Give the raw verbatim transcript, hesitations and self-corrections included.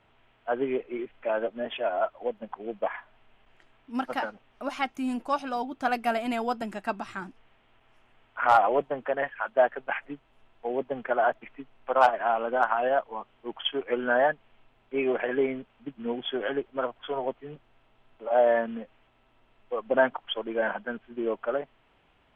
adiga iyo iskaaga meesha wadanka ugu bax marka waxaad tihiin koox loogu talagalay inay wadanka ka baxaan ha wadankana hadaa ka baxdid oo wadan kale aad tigtid faraha laga haya waa ku soo celinayaan iyaga waxay leeyihiin dib noogu soo celi marka kusoo noqotin banaanka kusoo dhigayaan haddana sidii oo kale